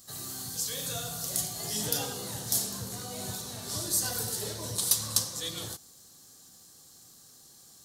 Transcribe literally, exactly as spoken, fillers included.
Stranger, Peter, how is that a table? Zeno.